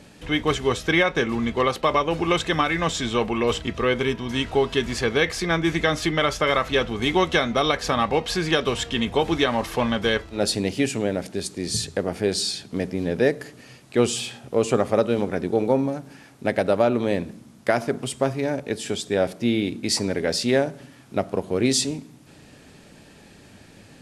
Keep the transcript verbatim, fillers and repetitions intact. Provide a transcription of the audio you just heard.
Του είκοσι είκοσι τρία τελούν Νικόλας Παπαδόπουλος και Μαρίνος Σιζόπουλος. Οι πρόεδροι του ΔΙΚΟ και της ΕΔΕΚ συναντήθηκαν σήμερα στα γραφεία του ΔΙΚΟ και αντάλλαξαν απόψεις για το σκηνικό που διαμορφώνεται. Να συνεχίσουμε αυτές τις επαφές με την ΕΔΕΚ και ως, όσον αφορά το Δημοκρατικό Κόμμα να καταβάλουμε κάθε προσπάθεια έτσι ώστε αυτή η συνεργασία να προχωρήσει